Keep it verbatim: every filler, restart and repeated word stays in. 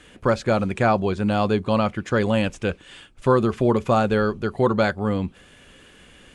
Prescott and the Cowboys, and now they've gone after Trey Lance to further fortify their, their quarterback room.